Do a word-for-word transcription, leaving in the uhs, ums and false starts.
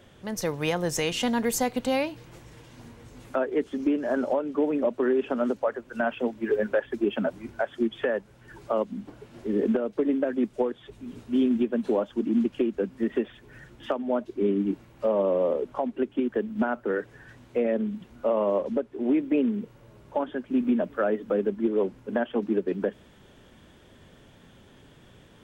A realization, Undersecretary? Uh, it's been an ongoing operation on the part of the National Bureau of Investigation. As we've said, um, the preliminary reports being given to us would indicate that this is somewhat a uh, complicated matter, and uh, but we've been constantly been apprised by the Bureau, the National Bureau of Investigation.